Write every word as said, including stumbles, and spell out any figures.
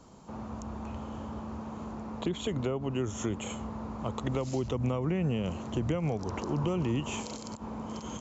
Ты всегда будешь жить, а когда будет обновление, тебя могут удалить.